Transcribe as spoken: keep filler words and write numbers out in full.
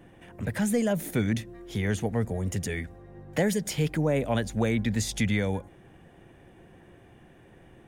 And because they love food, here's what we're going to do. There's a takeaway on its way to the studio.